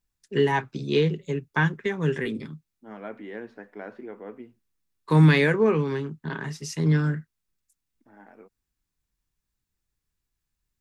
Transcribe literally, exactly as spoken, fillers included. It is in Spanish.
La piel, el páncreas o el riñón. No, la piel, esa es clásica, papi. Con mayor volumen. Ah, sí, señor. Claro.